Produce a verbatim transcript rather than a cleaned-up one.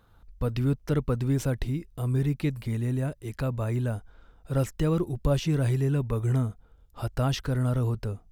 पदव्युत्तर पदवीसाठी अमेरिकेत गेलेल्या एका बाईला रस्त्यावर उपाशी राहिलेलं बघणं हताश करणारं होतं.